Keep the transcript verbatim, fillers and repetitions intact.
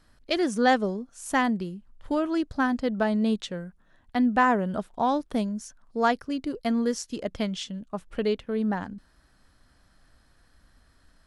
It is level, sandy, poorly planted by nature, and barren of all things likely to enlist the attention of predatory man.